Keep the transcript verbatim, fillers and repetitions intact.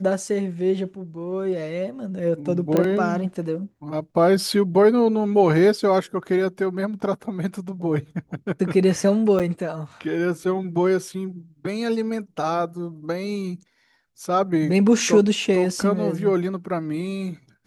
dar cerveja pro boi, é, mano, eu O todo preparo, boi, entendeu? rapaz, se o boi não, não morresse, eu acho que eu queria ter o mesmo tratamento do boi. Tu queria ser um boi, então. Queria ser um boi assim, bem alimentado, bem, sabe, Bem to- buchudo, cheio assim tocando um mesmo. violino pra mim.